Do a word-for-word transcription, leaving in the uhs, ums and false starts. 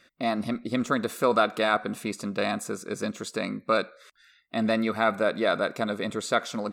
And him him trying to fill that gap in Feast and Dance is, is interesting. But and then you have that, yeah, that kind of intersectional